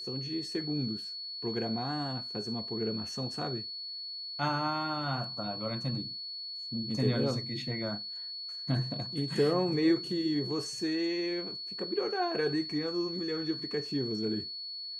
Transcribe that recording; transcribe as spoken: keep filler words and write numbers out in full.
questão de segundos. Programar, fazer uma programação, sabe? Ah, tá, agora eu entendi. Entendi onde você Entendeu? quis chegar. Então, meio que você fica bilionário ali, criando um milhão de aplicativos ali.